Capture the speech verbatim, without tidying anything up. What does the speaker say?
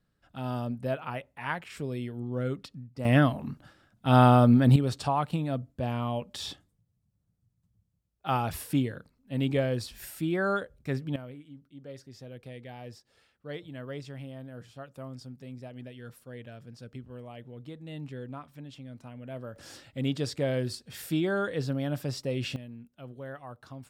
um, that I actually wrote down. Um, and he was talking about uh, fear. And he goes, fear, because, you know, he, he basically said, okay, guys, right, you know, raise your hand or start throwing some things at me that you're afraid of. And so people were like, well, getting injured, not finishing on time, whatever. And he just goes, fear is a manifestation of where our comfort